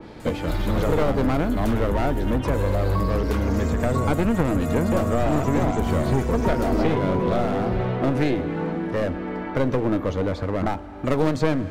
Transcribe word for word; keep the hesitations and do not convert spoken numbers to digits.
Això, això no la teva mare? No, meu germà, que és metge, que va una cosa que tens un metge a casa. Ah, tens un germà metge? Sí, però no sabia tot això. Sí, com que no? Sí, clar. En fi, què? Pren-te alguna cosa allà, Servant. Va, recomencem.